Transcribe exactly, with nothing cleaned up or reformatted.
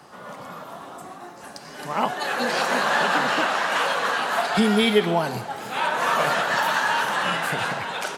Wow. He needed one.